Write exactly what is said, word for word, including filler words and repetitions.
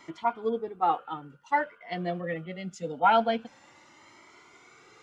to talk a little bit about um, the park, and then we're going to get into the wildlife.